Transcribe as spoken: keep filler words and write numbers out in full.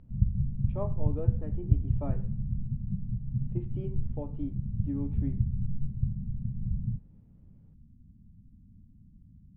twelve August nineteen eighty-five, fifteen forty, zero three.